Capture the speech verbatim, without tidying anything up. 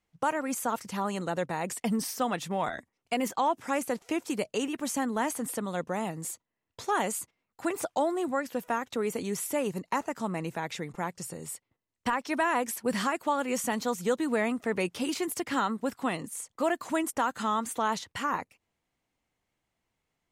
buttery soft Italian leather bags, and so much more. And is all priced at fifty to eighty percent less than similar brands. Plus, Quince only works with factories that use safe and ethical manufacturing practices. Pack your bags with high-quality essentials you'll be wearing for vacations to come with Quince. Go to quince.com slash pack